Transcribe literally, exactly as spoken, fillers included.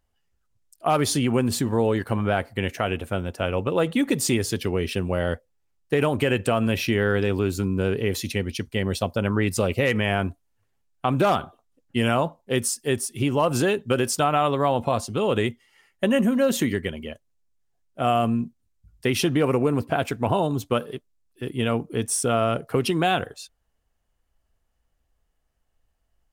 obviously you win the Super Bowl, you're coming back, you're going to try to defend the title. But like you could see a situation where they don't get it done this year, they lose in the A F C Championship game or something, and Reed's like, hey man, I'm done. You know, it's it's he loves it, but it's not out of the realm of possibility. And then who knows who you're going to get? Um, they should be able to win with Patrick Mahomes, but it, it, you know, it's uh, coaching matters.